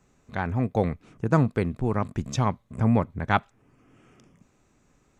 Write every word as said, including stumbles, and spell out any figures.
การฮ่องกงจะต้องเป็นผู้รับผิดชอบทั้งหมดนะครับ